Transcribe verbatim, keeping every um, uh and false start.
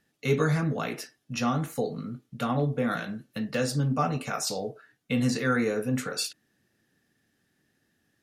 Abraham White, John Fulton, Donald Barron, and Desmond Bonnycastle in his area of interest.